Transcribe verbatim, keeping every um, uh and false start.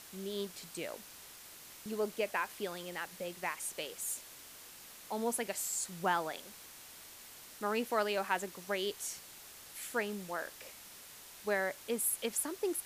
need to do. You will get that feeling in that big, vast space, almost like a swelling. Marie Forleo has a great framework where is if something's